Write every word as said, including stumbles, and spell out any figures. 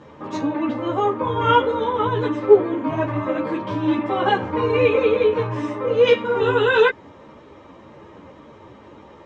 Told the Ragan, who never could keep a thing, even